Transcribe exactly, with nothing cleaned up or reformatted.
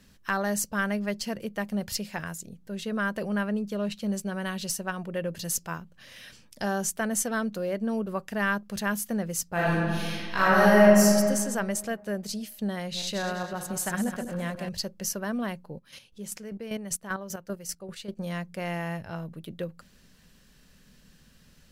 ale spánek večer i tak nepřichází. To, že máte unavené tělo, ještě neznamená, že se vám bude dobře spát. Stane se vám to jednou, dvakrát, pořád jste nevyspalí, ale zkuste se zamyslet dřív, než vlastně sáhnete po nějakém předpisovém léku, jestli by nestálo za to vyzkoušet nějaké buď do